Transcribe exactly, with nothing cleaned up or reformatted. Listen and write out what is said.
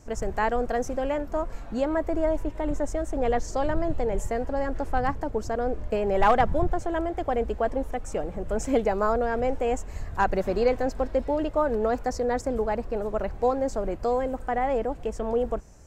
Presentaron tránsito lento y en materia de fiscalización señalar solamente en el centro de Antofagasta cursaron en el hora punta solamente cuarenta y cuatro infracciones. Entonces el llamado nuevamente es a preferir el transporte público, no estacionarse en lugares que no corresponden, sobre todo en los paraderos, que son muy importantes.